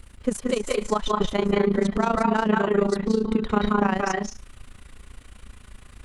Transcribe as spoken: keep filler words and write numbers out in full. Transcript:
His face flushed with anger, and his brows knotted over his blue Teutonic eyes.